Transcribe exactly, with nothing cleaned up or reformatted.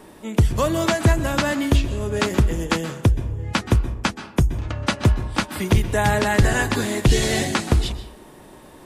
Fitala na kwete